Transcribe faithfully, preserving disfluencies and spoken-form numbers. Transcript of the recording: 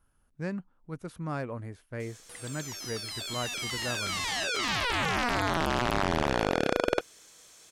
Then, with a smile on his face, the magistrate replied to the governor.